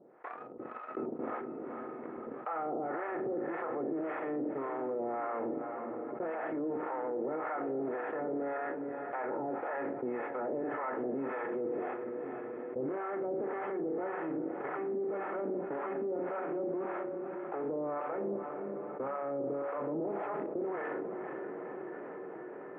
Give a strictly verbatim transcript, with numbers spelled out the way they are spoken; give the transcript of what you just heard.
I'm very good this opportunity to um, thank you for welcoming the chairman and us as his uh, entrance in this duty. The mayor of the country, the country, the country, the country, the country, the country, the country, the country,